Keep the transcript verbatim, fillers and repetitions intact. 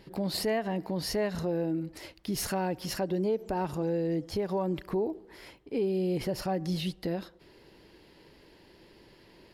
Concert, un concert euh, qui sera, qui sera donné par euh, Thiero and Co. Et ça sera à dix-huit heures.